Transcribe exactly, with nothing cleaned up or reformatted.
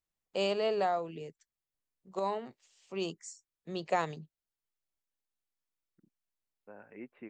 L. Lauliet, Gon Freaks, Mikami. Daichi,